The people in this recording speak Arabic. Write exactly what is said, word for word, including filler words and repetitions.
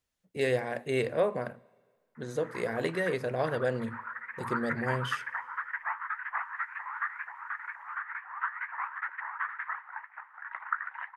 يا يع... إيه اه مع... بالظبط يعالجها يطلعوها تبني، لكن مرموهاش.